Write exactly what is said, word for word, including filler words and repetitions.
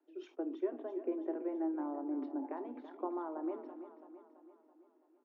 Suspensions en què intervenen elements mecànics com a elements